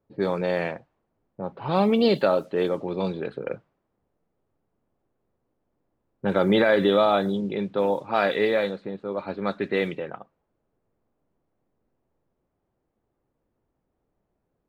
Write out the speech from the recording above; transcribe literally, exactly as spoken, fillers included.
ですよね。ターミネーターって映画ご存知です？なんか未来では人間と、はい、エーアイ の戦争が始まってて、みたいな。